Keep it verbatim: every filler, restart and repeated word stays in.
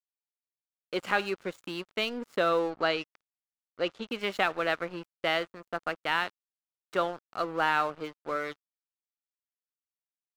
it's how you perceive things. So, like, like he can just shout whatever he says and stuff like that. Don't allow his words